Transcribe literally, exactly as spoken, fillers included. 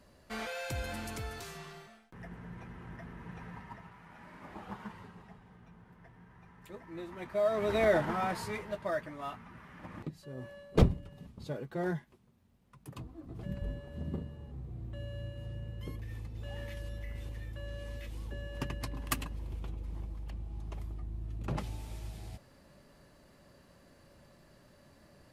Oh, there's my car over there. Oh, I see it in the parking lot. So, start the car.